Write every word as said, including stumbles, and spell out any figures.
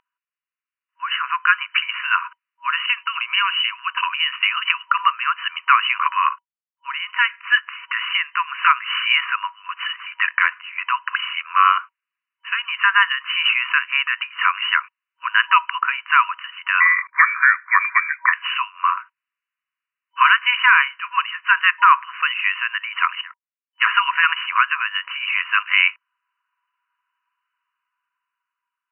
我想说干你屁事啊！我的限动里面要写我讨厌谁，而且我根本没有指名道姓，好不好？我连在自己的限动上写什么我自己的感觉都不行吗？所以你站在人气学生 A 的立场想，我难道不可以在我自己的感受吗？好了，接下来如果你是站在大部分学生的立场想，假设我非常喜欢这个人气学生 A。